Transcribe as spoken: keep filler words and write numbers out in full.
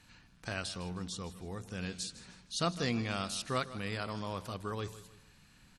Passover and so forth. And it's something uh, struck me. I don't know if I've really